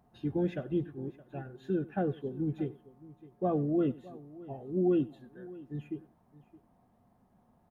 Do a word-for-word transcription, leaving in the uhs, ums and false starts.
提供小地图展示探索路径、怪物位置、宝物位置的资讯。